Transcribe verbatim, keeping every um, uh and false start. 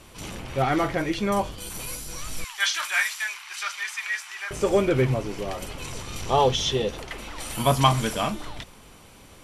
Ja, einmal kann ich noch. Ja, stimmt, eigentlich denn ist das nächste, nächste, die letzte Runde, will ich mal so sagen. Oh shit. Und was machen wir dann?